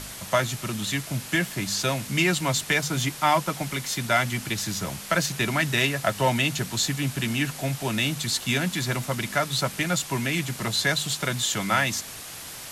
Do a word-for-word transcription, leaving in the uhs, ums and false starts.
capaz de produzir com perfeição mesmo as peças de alta complexidade e precisão. Para se ter uma ideia, atualmente é possível imprimir componentes que antes eram fabricados apenas por meio de processos tradicionais